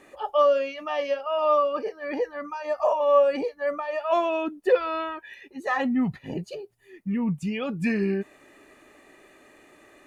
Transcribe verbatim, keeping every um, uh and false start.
Oh, Maya, oh, Hitler, Hitler, Maya, oh, Hitler, Maya, oh, duh. Is that a new pageant? New deal, duh.